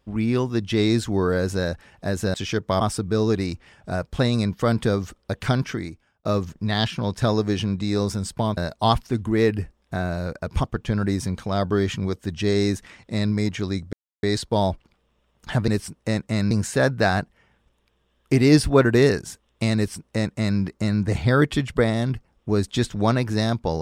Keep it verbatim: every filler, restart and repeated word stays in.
real the Jays were as a as a possibility, uh, playing in front of a country of national television deals and sponsor, uh, off the grid uh, opportunities in collaboration with the Jays and Major League Baseball. Having its and and being said that, it is what it is, and it's and and and the Heritage brand was just one example